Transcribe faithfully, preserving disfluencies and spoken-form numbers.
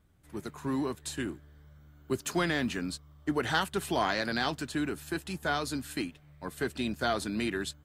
with a crew of two. With twin engines, it would have to fly at an altitude of fifty thousand feet, or fifteen thousand meters,